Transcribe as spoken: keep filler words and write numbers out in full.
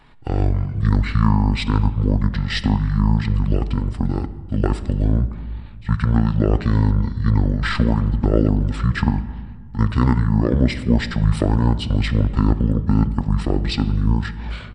Um, you know, here, a standard mortgage is thirty years and you're locked in for that, the life of the loan. So you can really lock in, you know, shorting the dollar in the future. And in Canada, you're almost forced to refinance unless you want to pay up a little bit every five to seven years.